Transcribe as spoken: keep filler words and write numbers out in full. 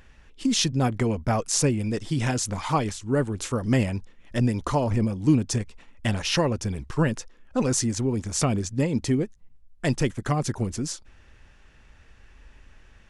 He should not go about saying that he has the highest reverence for a man and then call him a lunatic and a charlatan in print, unless he is willing to sign his name to it and take the consequences.